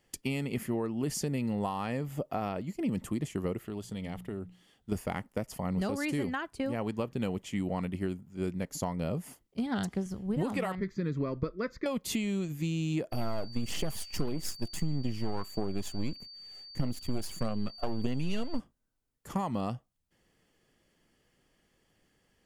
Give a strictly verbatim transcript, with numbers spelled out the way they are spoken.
in if you're listening live. Uh, you can even tweet us your vote if you're listening after the fact. That's fine with no us too. No reason not to. Yeah, we'd love to know what you wanted to hear the next song of. Yeah, because we don't We'll get mind. our picks in as well, but let's go to the uh, the chef's choice. The tune du jour for this week comes to us from Illenium, comma,